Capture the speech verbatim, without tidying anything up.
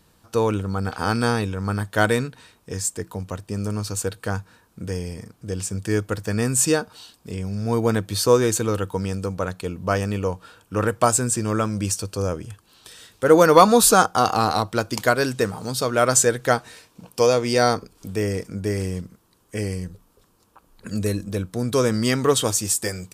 la hermana Ana y la hermana Karen, este, compartiéndonos acerca de, del sentido de pertenencia. Eh, un muy buen episodio, y se los recomiendo para que vayan y lo, lo repasen si no lo han visto todavía. Pero bueno, vamos a, a, a platicar el tema. Vamos a hablar acerca todavía de, de, eh, del, del punto de miembros o asistentes.